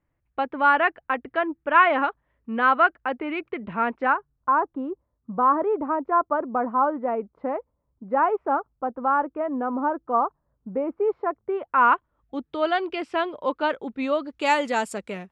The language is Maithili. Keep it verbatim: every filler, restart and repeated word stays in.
पतवारक अँटकन प्रायः नावक अतिरिक्त ढाँचा आकि बाहरी ढाँचा पर बढ़ाओल जाइत छै जाहिसँ पतवारकेँ नमहर कऽ बेसी शक्ति आ उत्तोलन के सङ्ग ओकर उपयोग कयल जा सकय।